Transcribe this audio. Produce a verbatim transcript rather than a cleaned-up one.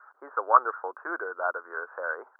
He's a wonderful tutor, that of yours, Harry.